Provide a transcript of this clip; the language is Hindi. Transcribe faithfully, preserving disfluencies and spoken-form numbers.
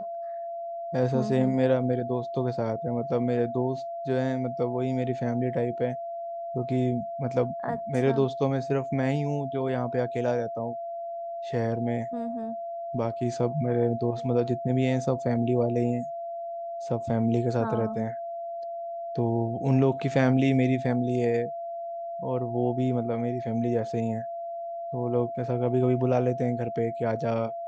ऐसा सेम हम्म। मेरा मेरे दोस्तों के साथ है। मतलब मेरे दोस्त जो हैं मतलब वही मेरी फैमिली टाइप है, क्योंकि मतलब मेरे अच्छा। दोस्तों में सिर्फ मैं ही हूँ जो यहाँ पे अकेला रहता हूँ शहर में। हम्म हम्म। बाकी सब मेरे दोस्त मतलब जितने भी हैं सब फैमिली वाले ही हैं, सब फैमिली के साथ रहते हाँ। हैं। तो उन लोग की फैमिली मेरी फैमिली है, और वो भी मतलब मेरी फैमिली जैसे ही हैं। तो वो लोग ऐसा कभी कभी बुला लेते हैं घर पे कि आजा,